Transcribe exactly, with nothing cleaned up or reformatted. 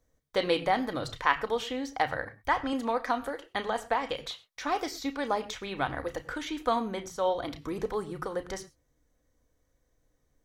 that made them the most packable shoes ever. That means more comfort and less baggage. Try the super light Tree Runner with a cushy foam midsole and breathable eucalyptus